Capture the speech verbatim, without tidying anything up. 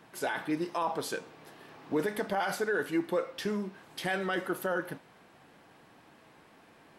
Exactly the opposite. With a capacitor, if you put two ten microfarad